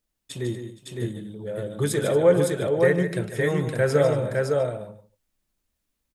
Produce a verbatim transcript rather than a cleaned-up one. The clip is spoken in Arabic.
الجزء الاول الجزء الاولاني كان فيهم كذا كذا